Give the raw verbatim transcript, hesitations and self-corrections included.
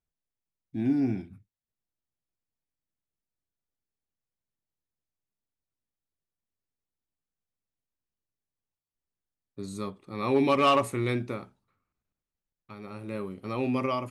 امم. بالظبط، انا اول مره اعرف ان انت. انا اهلاوي، انا اول مره اعرف